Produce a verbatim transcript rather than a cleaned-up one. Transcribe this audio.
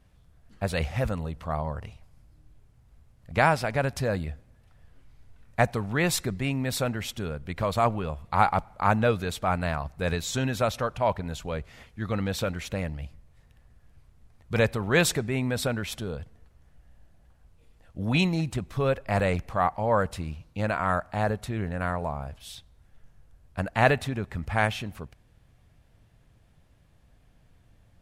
as a heavenly priority. Guys, I got to tell you, at the risk of being misunderstood, because I will, I, I, I know this by now, that as soon as I start talking this way, you're going to misunderstand me. But at the risk of being misunderstood, we need to put at a priority in our attitude and in our lives an attitude of compassion for